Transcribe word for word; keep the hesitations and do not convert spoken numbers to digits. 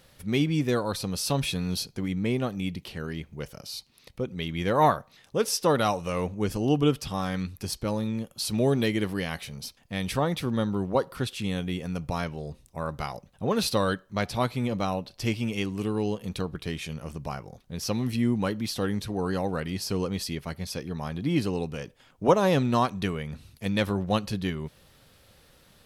maybe there are some assumptions that we may not need to carry with us. But maybe there are. Let's start out, though, with a little bit of time dispelling some more negative reactions and trying to remember what Christianity and the Bible are about. I want to start by talking about taking a literal interpretation of the Bible. And some of you might be starting to worry already, so let me see if I can set your mind at ease a little bit. What I am not doing and never want to do